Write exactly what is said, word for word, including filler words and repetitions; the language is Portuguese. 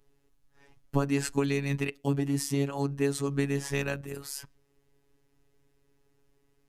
Pode escolher entre obedecer ou desobedecer a Deus.